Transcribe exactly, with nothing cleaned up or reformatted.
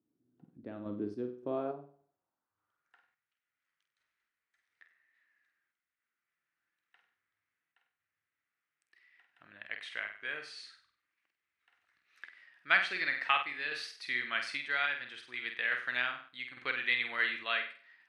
Download the zip file. I'm going to extract this. I'm actually going to copy this to my C drive and just leave it there for now. You can put it anywhere you'd like.